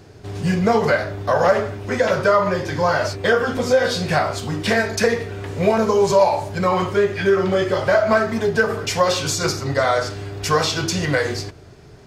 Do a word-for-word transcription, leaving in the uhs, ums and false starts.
You know that, all right? We got to dominate the glass. Every possession counts. We can't take one of those off, you know, and think it'll make up. That might be the difference. Trust your system, guys. Trust your teammates.